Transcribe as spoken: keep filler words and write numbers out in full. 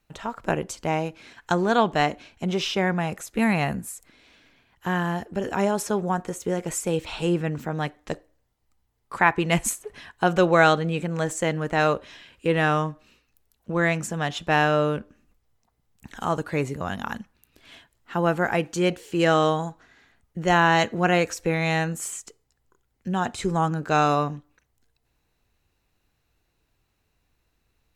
talk about it today a little bit and just share my experience. Uh, but I also want this to be like a safe haven from like the crappiness of the world, and you can listen without, you know, worrying so much about all the crazy going on. However, I did feel that what I experienced not too long ago